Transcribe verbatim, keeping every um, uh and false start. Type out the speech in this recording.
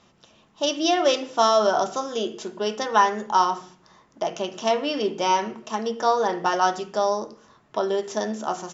heavier rainfall will also lead to greater runoff that can carry with them chemical and biological pollutants or